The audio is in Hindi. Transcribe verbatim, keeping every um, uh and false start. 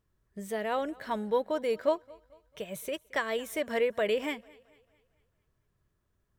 ज़रा उन खम्भों को देखो, कैसे काई से भरे पड़े हैं।